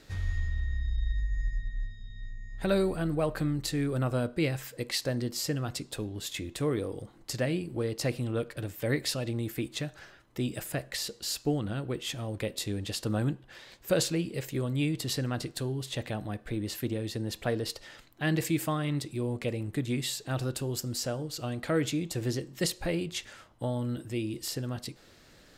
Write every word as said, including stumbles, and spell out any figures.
Hello and welcome to another B F Extended Cinematic Tools tutorial. Today we're taking a look at a very exciting new feature, the Effects Spawner, which I'll get to in just a moment. Firstly, if you're new to Cinematic Tools, check out my previous videos in this playlist, and if you find you're getting good use out of the tools themselves, I encourage you to visit this page on the Cinematic